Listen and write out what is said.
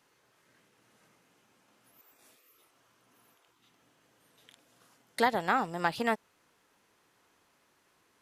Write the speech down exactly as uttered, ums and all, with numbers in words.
Claro, no, me imagino.